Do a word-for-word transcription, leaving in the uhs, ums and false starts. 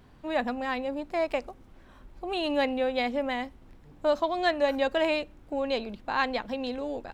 หนูอยากทำงานไงพี่เต้แกก็เขามีเงินเยอะแยะใช่ไหมเออเขาก็เงินเดือนเยอะก็เลยให้กูเนี่ยอยู่ที่บ้านอยากให้มีลูกอ่ะ